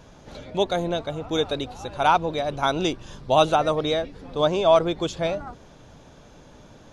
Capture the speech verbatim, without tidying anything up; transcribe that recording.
वो कहीं ना कहीं पूरे तरीके से खराब हो गया है। धांधली बहुत ज़्यादा हो रही है। तो वहीं और भी कुछ है